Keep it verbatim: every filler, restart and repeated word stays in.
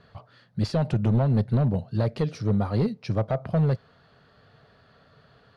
Mais si on te demande maintenant, bon, laquelle tu veux marier, tu vas pas prendre la...